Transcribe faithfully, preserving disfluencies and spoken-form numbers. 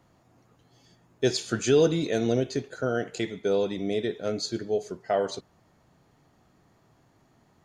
Its fragility and limited current capability made it unsuitable for power supply.